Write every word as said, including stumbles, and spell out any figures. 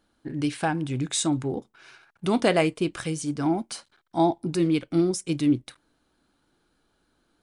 des femmes du Luxembourg, dont elle a été présidente en deux mille onze et deux mille douze.